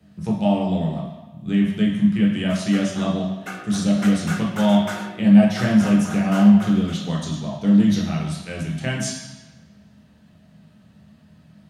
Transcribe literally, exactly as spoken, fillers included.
football at a lower level. They they compete at the F C S level versus F B S in football, and that translates down to the other sports as well. Their leagues are not as, as intense.